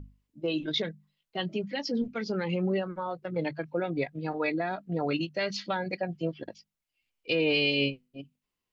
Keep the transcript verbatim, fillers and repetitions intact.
de ilusión. Cantinflas es un personaje muy amado también acá en Colombia. Mi abuela, mi abuelita es fan de Cantinflas. Eh,